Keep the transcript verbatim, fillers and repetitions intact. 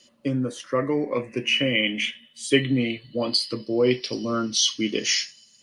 In the struggle of the change, Signe wants the boy to learn Swedish.